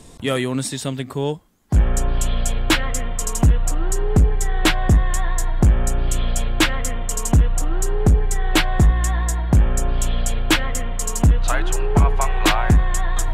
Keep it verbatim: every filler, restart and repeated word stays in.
Yo, you wanna see something cool?